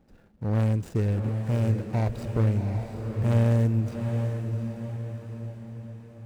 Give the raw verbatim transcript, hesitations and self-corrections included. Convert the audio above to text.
Rancid and Offspring and